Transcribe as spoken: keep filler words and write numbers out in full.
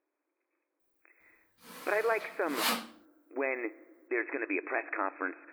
But I'd like some when there's going to be a press conference